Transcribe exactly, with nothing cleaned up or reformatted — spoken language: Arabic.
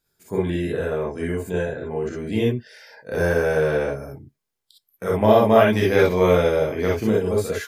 كل ضيوفنا الموجودين. ما ما عندي غير غير كلمة إنه بس أشكر